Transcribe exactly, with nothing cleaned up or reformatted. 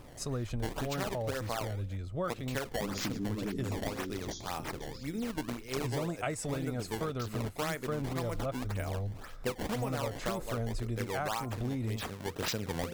Isolation and foreign policy strategy is working, you need to be able. It's only isolating us further from the few friends we have left in the world. One of our true friends who did the actual bleeding